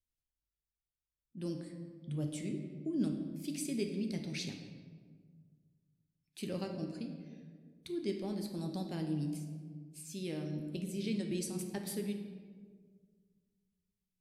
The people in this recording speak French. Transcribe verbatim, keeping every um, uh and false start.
Donc, dois-tu ou non fixer des limites à ton chien? Tu l'auras compris, tout dépend de ce qu'on entend par limite. Si euh, exiger une obéissance absolue